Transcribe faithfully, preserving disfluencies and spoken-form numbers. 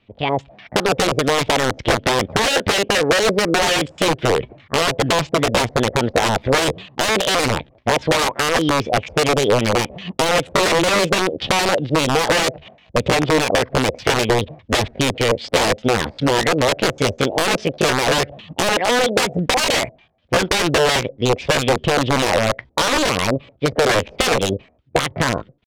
Cast. How about things that last I don't skip on? Toilet paper, razor blades, seafood. I want the best of the best when it comes to all three. And internet. That's why I use Xfinity Internet. And it's the amazing ten G network. The ten G network from Xfinity. The future starts now. Smarter, more consistent, and secure network. And it only gets better. Jump on board the Xfinity ten G network online. Just go to Xfinity dot com.